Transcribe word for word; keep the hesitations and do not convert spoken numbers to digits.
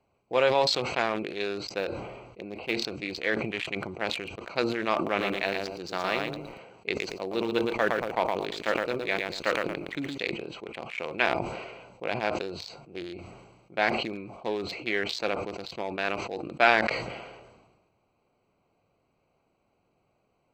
What I've also found is that in the case of these air conditioning compressors, because they're not running as designed, it's a little bit hard to properly start them. You have to start them in two stages, which I'll show now. What I have is the vacuum hose here set up with a small manifold in the back.